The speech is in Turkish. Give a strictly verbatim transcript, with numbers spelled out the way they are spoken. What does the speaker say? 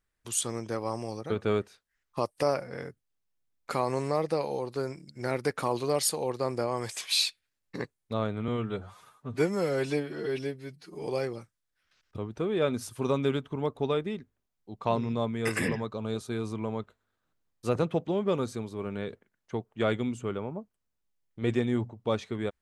Bursa'nın devamı olarak. Evet, evet. Hatta e, kanunlar da orada nerede kaldılarsa oradan devam etmiş. Aynen öyle. Değil mi? Öyle öyle bir olay var. Tabii, tabii, yani sıfırdan devlet kurmak kolay değil. O Hmm. kanunnameyi hazırlamak, anayasayı hazırlamak. Zaten toplama bir anayasamız var, hani çok yaygın bir söylem ama medeni hukuk başka bir yer.